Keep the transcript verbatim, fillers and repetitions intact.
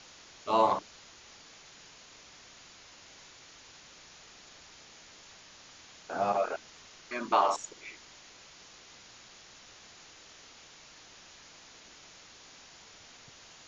اه. اه لا، ينفع على الصبح.